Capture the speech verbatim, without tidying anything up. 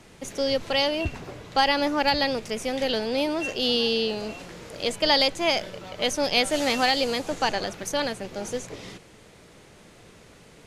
Estudio previo para mejorar la nutrición de los mismos, y es que la leche es, un, es el mejor alimento para las personas, entonces